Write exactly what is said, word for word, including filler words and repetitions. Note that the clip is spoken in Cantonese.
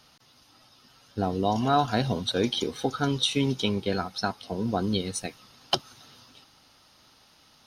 流浪貓喺洪水橋福亨村徑嘅垃圾桶搵野食